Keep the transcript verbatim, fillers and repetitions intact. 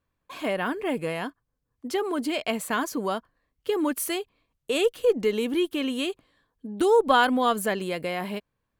حیران رہ گیا جب مجھے احساس ہوا کہ مجھ سے ایک ہی ڈیلیوری کے لیے دو بار معاوضہ لیا گیا ہے!